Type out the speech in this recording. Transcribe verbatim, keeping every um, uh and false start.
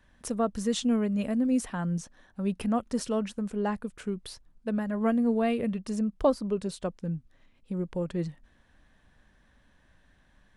of our position are in the enemy's hands, and we cannot dislodge them for lack of troops. The men are running away, and it is impossible to stop them," he reported.